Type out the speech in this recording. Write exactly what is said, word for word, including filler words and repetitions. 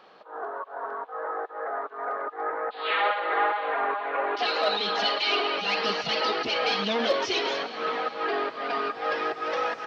Time for me to act like a psychopath and lunatic.